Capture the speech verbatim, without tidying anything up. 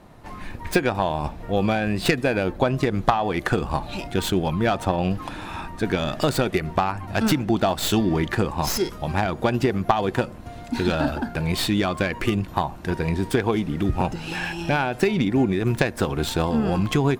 这个哈、哦，我们现在的关键八微克哈、哦，就是我们要从这个二十二点八要进步到十五微克哈、哦。是。我们还有关键八微克，这个等于是要再拼哈，这等于是最后一里路哈。那这一里路你们在走的时候，嗯、我们就会